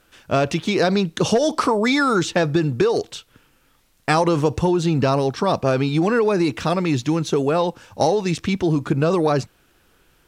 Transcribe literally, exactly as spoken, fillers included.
Uh, to keep, I mean, whole careers have been built out of opposing Donald Trump. I mean, you want to know why the economy is doing so well? All of these people who couldn't otherwise